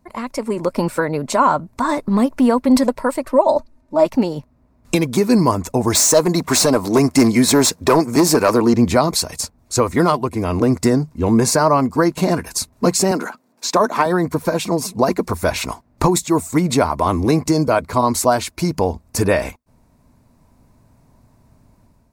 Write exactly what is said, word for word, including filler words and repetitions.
actively looking for a new job, but might be open to the perfect role, like me. In a given month, over seventy percent of LinkedIn users don't visit other leading job sites. So if you're not looking on LinkedIn, you'll miss out on great candidates like Sandra. Start hiring professionals like a professional. Post your free job on linkedin dot com slash people today.